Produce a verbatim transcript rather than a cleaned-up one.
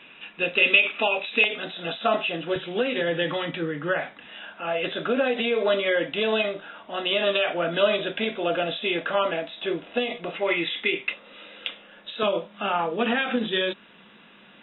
that they make false statements and assumptions, which later they're going to regret. Uh, it's a good idea when you're dealing on the internet where millions of people are going to see your comments to think before you speak. So uh, what happens is